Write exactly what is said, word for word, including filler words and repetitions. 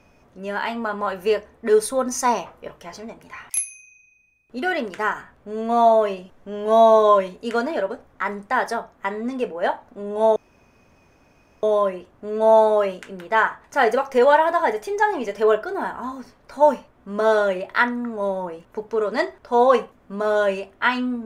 nhờ anh mà mọi việc đều suôn sẻ. 이렇게 하시면 됩니다. 일요일입니다. ngồi, ngồi. 이거는 여러분 앉다죠? 앉는 게 뭐예요? ngồi, ngồi, ngồi 입니다. 자, 이제 막 대화를 하다가 이제 팀장님이 이제 대화를 끊어요. 아우, thôi, mời anh ngồi. 북부로는 thôi, mời anh